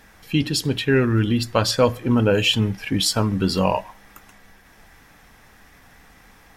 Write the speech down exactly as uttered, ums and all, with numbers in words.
Fetus material released by self-immolation through some bizarre.